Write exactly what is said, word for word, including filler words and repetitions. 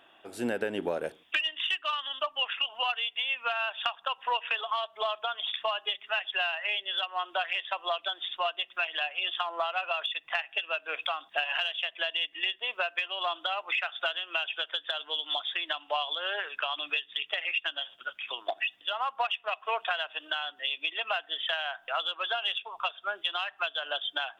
Mövzu nədən ibarət? Birincisi qanunda boşluq var idi və saxta profil adlardan istifadə etməklə, eyni zamanda hesablardan istifadə etməklə insanlara qarşı təhqir və böhtan hərəkətləri edilirdi və belə olanda bu şəxslərin məsuliyyətə cəlb olunması ilə bağlı qanunvericilikdə heç nə nəzərdə tutulmamışdır. Cənab Baş Prokuror tərəfindən Milli Məclisə Azərbaycan Respublikasının Cinayət Məcəlləsinə